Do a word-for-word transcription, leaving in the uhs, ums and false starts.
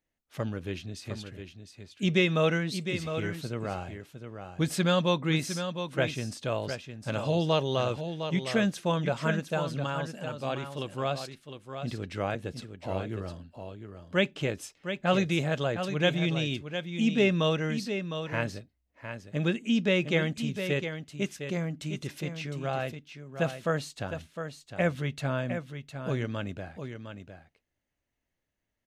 from revisionist history. From revisionist history. eBay Motors eBay is Motors here for the ride. Here for the ride. With some elbow grease, some elbow fresh, grease installs, fresh installs, and a whole lot of love, lot you of transformed one hundred thousand miles and a body full of rust into a drive that's all your own. All your own. Brake kits, Brake L E D kits, headlights, L E D whatever headlights, you need. Whatever you eBay need. Motors, eBay Motors has it. Has it. And with eBay Guaranteed eBay Fit, guaranteed it's fit, guaranteed it's to fit guaranteed your ride, fit your ride the first time, the first time, every time, every time, or your money back, or your money back.